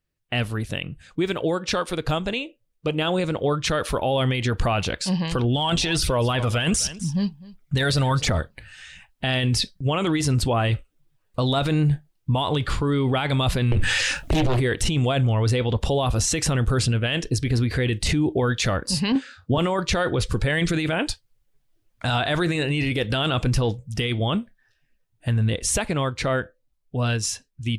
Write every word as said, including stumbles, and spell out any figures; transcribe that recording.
everything. We have an org chart for the company, but now we have an org chart for all our major projects, mm-hmm. for launches, for our live events. Mm-hmm. There's an org chart. And one of the reasons why eleven Motley Crue, Ragamuffin people here at Team Wedmore was able to pull off a six hundred person event is because we created two org charts. Mm-hmm. One org chart was preparing for the event, uh, everything that needed to get done up until day one. And then the second org chart was the